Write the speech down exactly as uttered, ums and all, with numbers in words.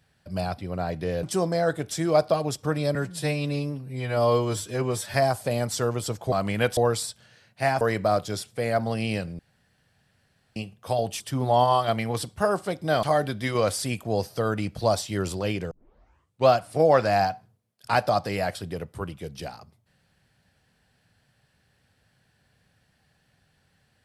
Matthew and I did. To America two, I thought was pretty entertaining. You know, it was it was half fan service, of course. I mean, it's of course half story about just family and culture. Too long. I mean, was it perfect? No. It's hard to do a sequel thirty plus years later. But for that, I thought they actually did a pretty good job.